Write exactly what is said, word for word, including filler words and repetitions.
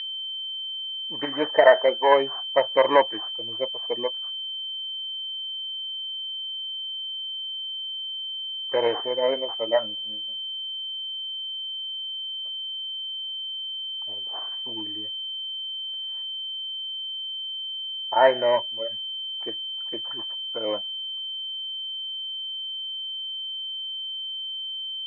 Villos Caracas Boys, Pastor López, ¿conoce a Pastor López? Pero ese era venezolano, ¿no? Ay, Zulia. Ay, no, bueno, qué, qué triste, pero bueno.